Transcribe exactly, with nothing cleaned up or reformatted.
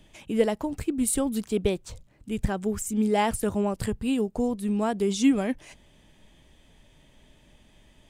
et de la contribution du Québec. Des travaux similaires seront entrepris au cours du mois de juin